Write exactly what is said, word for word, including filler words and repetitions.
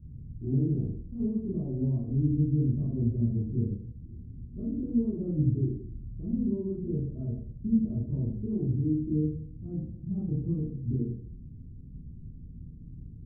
Labels. Kind of works without why. We're just doing a couple examples here. Let me show you what it does with dates. So I'm going to go over to a sheet uh, called fill dates here. I have the current date.